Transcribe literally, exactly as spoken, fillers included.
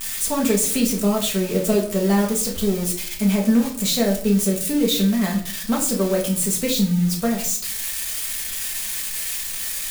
Swandra's feat of archery evoked the loudest applause, and had not the sheriff been so foolish a man, must have awakened suspicion in his breast.